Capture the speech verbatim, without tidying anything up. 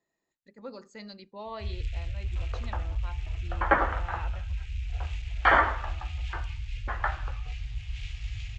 perché poi col senno di poi eh, noi di vaccini abbiamo fatti, eh, abbiamo